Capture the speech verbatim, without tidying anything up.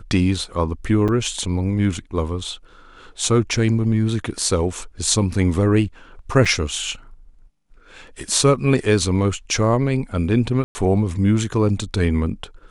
These are the purists among music lovers, so chamber music itself is something very precious. It certainly is a most charming and intimate form of musical entertainment,